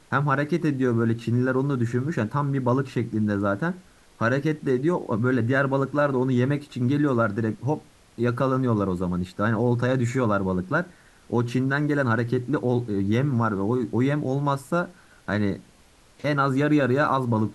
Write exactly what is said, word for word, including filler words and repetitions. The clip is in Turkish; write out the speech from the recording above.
Hem hareket ediyor, böyle Çinliler onu da düşünmüş. Yani tam bir balık şeklinde zaten. Hareket de ediyor. O böyle diğer balıklar da onu yemek için geliyorlar, direkt hop yakalanıyorlar o zaman işte. Hani oltaya düşüyorlar balıklar. O Çin'den gelen hareketli ol- e, yem var ve o, o yem olmazsa hani en az yarı yarıya az balık